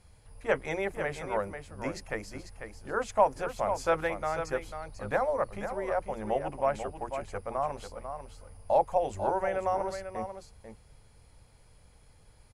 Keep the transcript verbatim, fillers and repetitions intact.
If you have any information regarding these cases, you're urged to call the tips line seven eight nine tips or download our P three app on your mobile device to report your tip anonymously. All calls will remain anonymous.